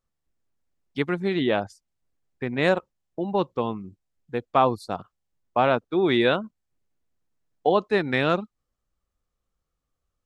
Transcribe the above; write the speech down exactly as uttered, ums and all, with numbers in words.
¿Qué preferirías? ¿Tener un botón de pausa para tu vida o tener